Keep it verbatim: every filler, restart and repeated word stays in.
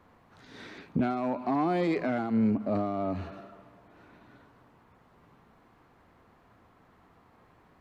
Now, I am uh,